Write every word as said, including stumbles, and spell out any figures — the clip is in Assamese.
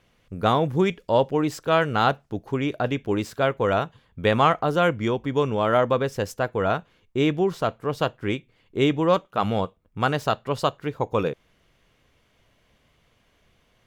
গাঁও-ভূঁইত অপৰিষ্কাৰ নাদ পুখুৰী আদি পৰিষ্কাৰ কৰা, বেমাৰ-আজাৰ বিয়পিব নোৱাৰাৰ বাবে চেষ্টা কৰা, এইবোৰ ছাত্ৰ-ছাত্ৰীক এইবোৰত কামত মানে ছাত্ৰ-ছাত্ৰীসকলে